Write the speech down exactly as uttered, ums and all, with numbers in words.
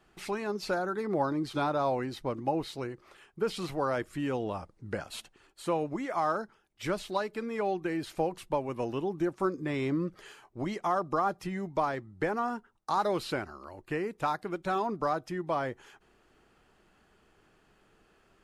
Mostly on Saturday mornings, not always, but mostly, this is where I feel uh, best. So we are, just like in the old days, folks, but with a little different name, we are brought to you by Benna Auto Center, okay? Talk of the Town, brought to you by